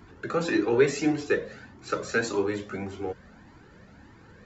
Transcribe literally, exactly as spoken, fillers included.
Because it always seems that success always brings more.